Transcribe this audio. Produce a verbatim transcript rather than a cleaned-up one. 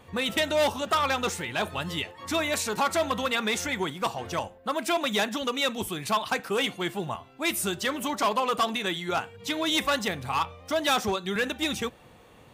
每天都要喝大量的水来缓解，这也使他这么多年没睡过一个好觉。那么这么严重的面部损伤还可以恢复吗？为此，节目组找到了当地的医院，经过一番检查，专家说女人的病情